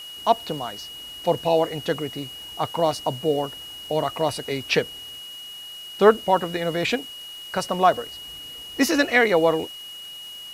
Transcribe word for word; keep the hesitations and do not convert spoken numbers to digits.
optimized for power integrity across a board or across a chip. Third part of the innovation, custom libraries. This is an area where